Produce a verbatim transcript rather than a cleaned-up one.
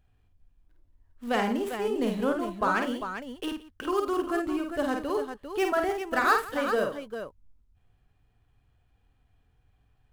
વેનિસની નહેરોનું પાણી એટલું દુર્ગંધયુક્ત હતું કે મને ત્રાસ થઈ ગયો.